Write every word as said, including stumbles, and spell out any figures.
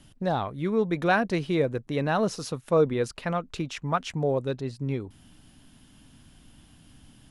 Now, you will be glad to hear that the analysis of phobias cannot teach much more that is new.